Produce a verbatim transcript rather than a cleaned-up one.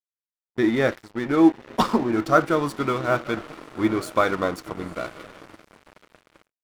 But yeah, because we know, we know time travel is going to happen, we know Spider-Man's coming back.